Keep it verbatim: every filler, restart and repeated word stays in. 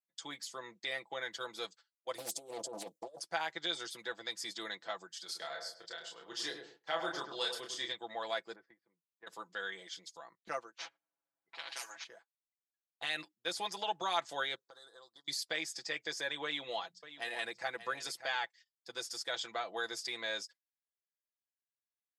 tweaks from Dan Quinn in terms of what he's doing in terms of blitz packages, or some different things he's doing in coverage disguise, potentially? Which coverage or blitz, which do you think we're more likely to see some different variations from? Coverage. Coverage, yeah. And this one's a little broad for you, but it, it'll give you space to take this any way you want. And, and it kind of brings us back to this discussion about where this team is.